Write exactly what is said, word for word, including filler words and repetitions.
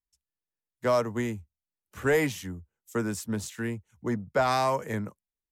God, we praise you for this mystery. We bow in